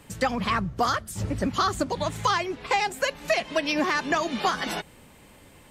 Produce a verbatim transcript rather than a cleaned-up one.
don't have butts? It's impossible to find pants that fit when you have no butt.